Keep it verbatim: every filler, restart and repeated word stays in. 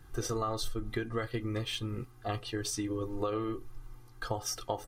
This allows for good recognition accuracy with low cost of